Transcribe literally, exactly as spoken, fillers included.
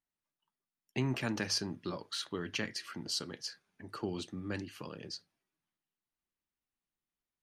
Incandescent blocks were ejected from the summit and caused many fires.